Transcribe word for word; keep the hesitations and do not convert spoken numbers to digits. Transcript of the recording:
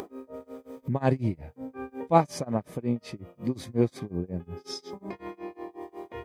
Maria, passa na frente dos meus problemas.